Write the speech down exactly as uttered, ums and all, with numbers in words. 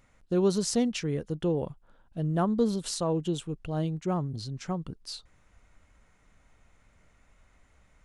There was a sentry at the door, and numbers of soldiers were playing drums and trumpets.